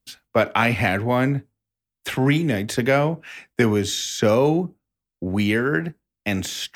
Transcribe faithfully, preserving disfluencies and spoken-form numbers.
but I had one three nights ago that was so weird and strange.